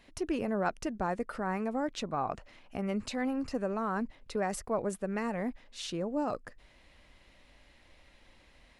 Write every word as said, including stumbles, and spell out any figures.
to be interrupted by the crying of Archibald, and then turning to the lawn to ask what was the matter, she awoke.